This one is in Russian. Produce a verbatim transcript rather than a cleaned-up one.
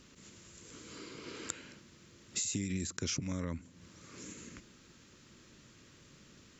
серии с кошмаром